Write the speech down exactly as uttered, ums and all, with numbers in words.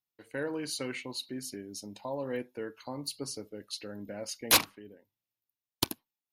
They are fairly social species and tolerate their conspecifics during basking and feeding.